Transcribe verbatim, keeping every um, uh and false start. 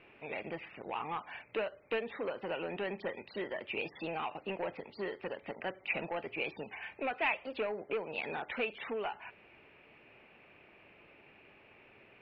人的死亡啊，敦敦促了这个伦敦整治的决心啊，英国整治这个整个全国的决心。那么在一九五六年呢，推出了